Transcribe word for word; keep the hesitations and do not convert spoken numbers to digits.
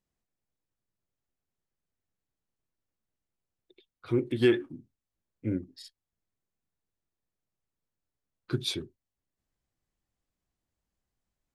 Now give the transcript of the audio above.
강, 이게, 음, 그치.